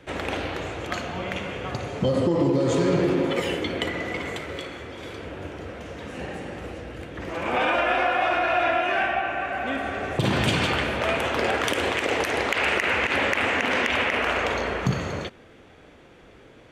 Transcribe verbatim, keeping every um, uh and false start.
По скоту дошли.